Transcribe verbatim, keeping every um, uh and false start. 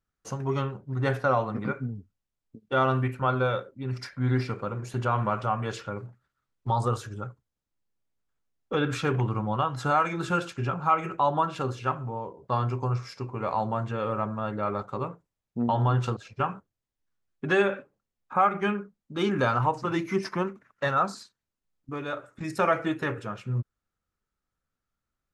Bugün bir defter aldım gibi. Yarın büyük ihtimalle yine küçük bir yürüyüş yaparım. İşte cami var, camiye çıkarım. Manzarası güzel. Öyle bir şey bulurum ona. Dışarı- Her gün dışarı çıkacağım. Her gün Almanca çalışacağım. Bu daha önce konuşmuştuk böyle Almanca öğrenme ile alakalı. Hı hı. Almanca çalışacağım. Bir de her gün değil de yani haftada iki üç gün en az böyle fiziksel aktivite yapacağım. Şimdi